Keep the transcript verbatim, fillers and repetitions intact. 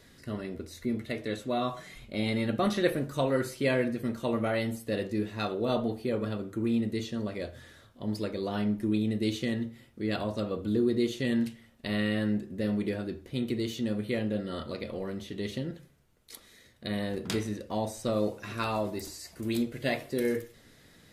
It's coming with screen protector as well, and in a bunch of different colors here, different color variants that I do have available here. We have a green edition, like a almost like a lime green edition. We also have a blue edition, and then we do have the pink edition over here, and then uh, like an orange edition. And this is also how the screen protector